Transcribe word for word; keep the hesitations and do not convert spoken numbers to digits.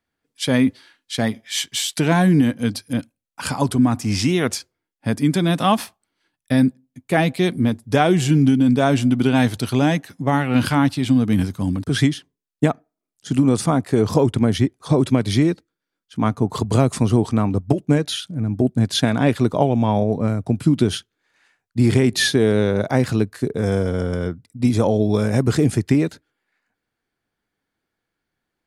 Zij, zij struinen het uh, geautomatiseerd het internet af en kijken met duizenden en duizenden bedrijven tegelijk waar er een gaatje is om naar binnen te komen. Precies, ja. Ze doen dat vaak uh, geautomatiseerd. Ze maken ook gebruik van zogenaamde botnets. En een botnet zijn eigenlijk allemaal uh, computers die reeds uh, eigenlijk uh, die ze al uh, hebben geïnfecteerd.